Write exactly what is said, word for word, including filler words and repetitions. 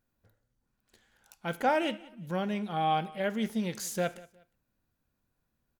I've got it running on everything except